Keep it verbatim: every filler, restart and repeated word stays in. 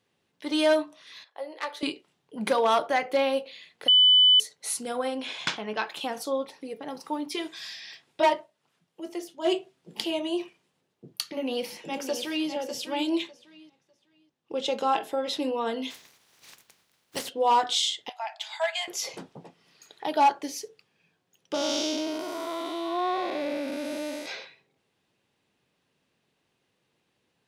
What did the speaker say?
video. I didn't actually go out that day because it was snowing and it got canceled, the event I was going to. But with this white cami underneath, my accessories are this ring, which I got for Forever twenty-one. This watch I got at Target. I got this